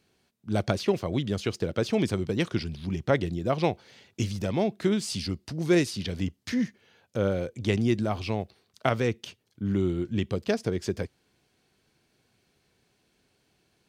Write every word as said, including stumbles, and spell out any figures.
la passion, enfin oui, bien sûr, c'était la passion, mais ça ne veut pas dire que je ne voulais pas gagner d'argent. Évidemment que si je pouvais, si j'avais pu euh, gagner de l'argent avec le, les podcasts, avec cette activité,